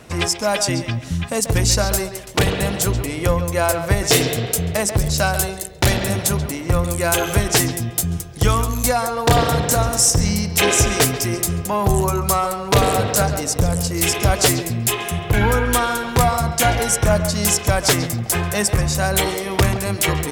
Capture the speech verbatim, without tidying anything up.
It's scratchy, especially when them juke the young girl veggie. Especially when them juke the young girl veggie. Young girl want a sweetie, sweetie, but old man want a scratchy, scratchy. Old man want a scratchy, scratchy, especially when them juke the